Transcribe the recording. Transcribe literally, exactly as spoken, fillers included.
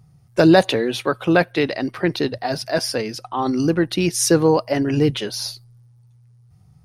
The letters were collected and printed as essays on liberty, civil and religious.